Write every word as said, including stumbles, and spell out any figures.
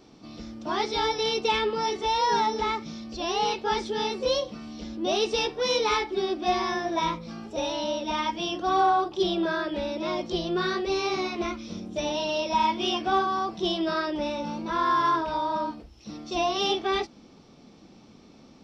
Bonjour demoiselles, là, j'ai pas choisi, mais j'ai pris la plus belle là. C'est la Vigo qui m'emmène, qui m'emmène. C'est la Vigo qui m'emmène. Oh, oh. J'ai pas